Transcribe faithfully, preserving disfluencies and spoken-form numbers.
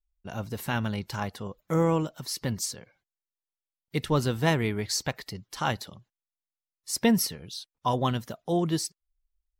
of the family title Earl of Spencer. It was a very respected title. Spencers are one of the oldest